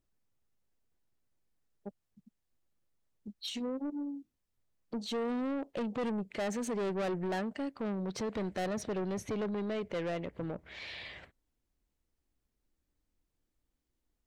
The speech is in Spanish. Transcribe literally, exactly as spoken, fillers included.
Yo, yo, eh, pero en mi casa sería igual blanca, con muchas ventanas, pero un estilo muy mediterráneo, como